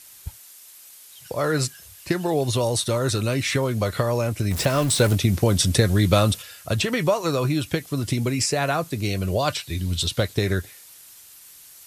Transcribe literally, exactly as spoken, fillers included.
As far as Timberwolves All-Stars, a nice showing by Karl Anthony Towns, seventeen points and ten rebounds. Uh, Jimmy Butler, though, he was picked for the team, but he sat out the game and watched it. He was a spectator.